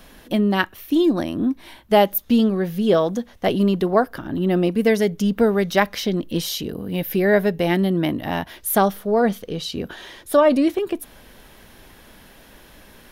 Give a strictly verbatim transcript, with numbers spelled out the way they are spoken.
in that feeling that's being revealed that you need to work on. You know, maybe there's a deeper rejection issue, you know, fear of abandonment, uh, self-worth issue. So I do think it's